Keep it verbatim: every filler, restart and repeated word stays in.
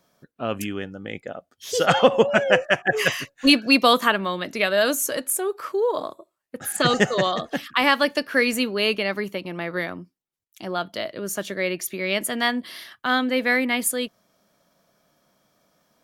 of you in the makeup. So we we both had a moment together. That was it's so cool. It's so cool. I have like the crazy wig and everything in my room. I loved it. It was such a great experience. And then um, they very nicely